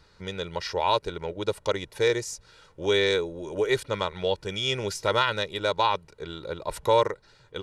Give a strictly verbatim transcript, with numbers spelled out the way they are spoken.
من المشروعات اللي موجودة في قرية فارس، ووقفنا مع المواطنين واستمعنا إلى بعض الأفكار